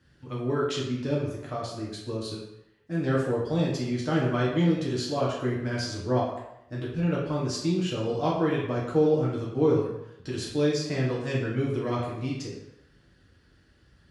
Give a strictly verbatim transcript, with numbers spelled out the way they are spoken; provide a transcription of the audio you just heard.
of work should be done with a costly explosive, and therefore planned to use dynamite merely to dislodge great masses of rock, and depended upon the steam shovel operated by coal under the boiler to displace, handle, and remove the rock in detail.